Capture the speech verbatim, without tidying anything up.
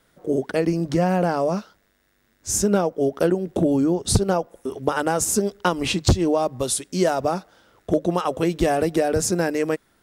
ƙoƙarin gyarawa, suna ƙoƙarin koyo, suna ma'ana sun amshi cewa ba su iya ba ko kuma akwai gyare-gyare suna neman